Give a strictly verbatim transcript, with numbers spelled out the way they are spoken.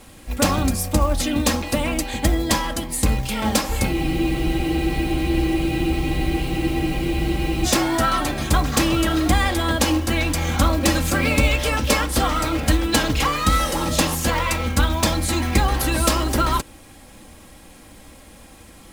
Promise fortune and fame and life that's so carefree. I'll be your night loving thing. I'll be the freak you can't turn. And I don't care what you say. I want to go too far.